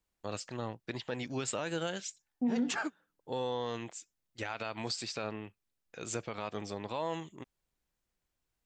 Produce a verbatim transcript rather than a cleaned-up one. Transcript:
war das genau, bin ich mal in die U S A gereist Mhm. und ja, da musste ich dann äh, separat in so einen Raum